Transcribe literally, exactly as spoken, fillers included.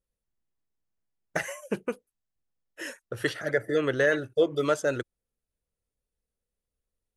ما فيش حاجة فيهم اللي هي الtop مثلًا ل